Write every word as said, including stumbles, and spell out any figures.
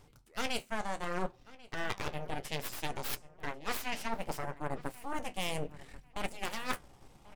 Any further, though, uh, I didn't get a chance to say this on yesterday's show because I recorded before the game, but if you have